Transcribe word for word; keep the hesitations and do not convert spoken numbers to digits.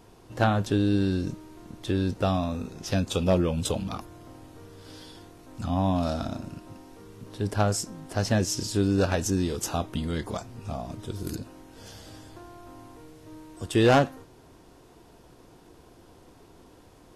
他就是就是到现在转到荣总嘛，然后呢，就是他他现在是就是还是有插鼻胃管啊，就是我觉得他